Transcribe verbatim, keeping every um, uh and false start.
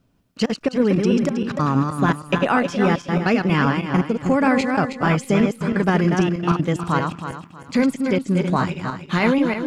Just go to Indeed dot com slash A R T S right now and support our show by saying a word about Indeed on this podcast. Terms and conditions apply. Hiring